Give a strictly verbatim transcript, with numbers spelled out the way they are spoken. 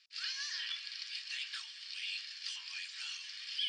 They call me Pyro.